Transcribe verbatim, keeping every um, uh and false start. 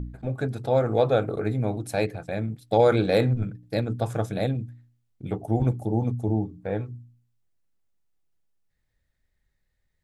ممكن تطور الوضع اللي اوريدي موجود ساعتها، فاهم؟ تطور العلم، تعمل طفرة في العلم لقرون القرون القرون، فاهم؟